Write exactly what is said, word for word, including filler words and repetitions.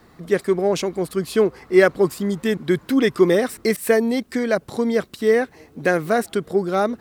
Pierre Quebranche en construction et à proximité de tous les commerces. Et ça n'est que la première pierre d'un vaste programme